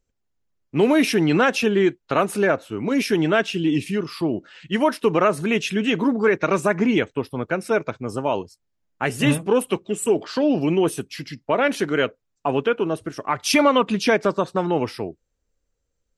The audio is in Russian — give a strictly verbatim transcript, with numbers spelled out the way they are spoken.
Но мы еще не начали трансляцию, мы еще не начали эфир шоу. И вот, чтобы развлечь людей, грубо говоря, это разогрев, то, что на концертах называлось. А здесь mm-hmm. просто кусок шоу выносят чуть-чуть пораньше, говорят, а вот это у нас пришло. А чем оно отличается от основного шоу?